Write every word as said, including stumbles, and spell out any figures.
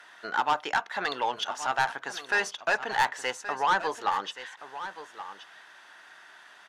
about the upcoming launch of South Africa's first open-access arrivals lounge.